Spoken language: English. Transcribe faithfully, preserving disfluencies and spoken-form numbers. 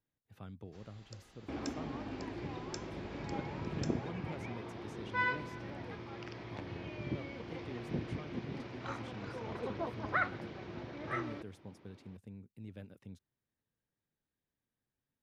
if I'm bored, I'll just sort of have fun. But you know, one person makes a decision, the rest of the people, well, what they do is they try to position themselves to avoid any of the responsibility in the thing in the event that things